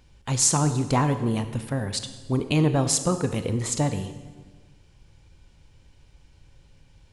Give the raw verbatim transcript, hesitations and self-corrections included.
I saw you doubted me at the first, when Annabelle spoke of it in the study.